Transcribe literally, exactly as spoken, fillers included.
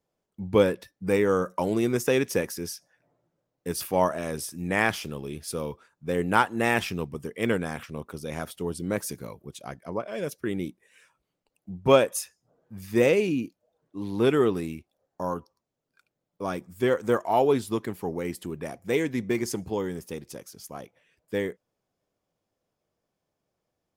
but they are only in the state of Texas as far as nationally. So they're not national, but they're international because they have stores in Mexico, which I, I'm like, hey, that's pretty neat. But they literally are like, they're they're always looking for ways to adapt. They are the biggest employer in the state of Texas. Like they're